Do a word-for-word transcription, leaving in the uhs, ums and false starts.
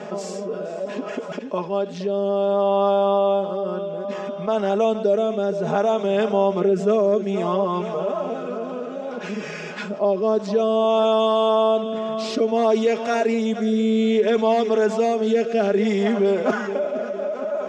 آقا جان من الان دارم از حرم امام رضا میام. آقا جان شما یه غریبی، امام رضا یه غریبه.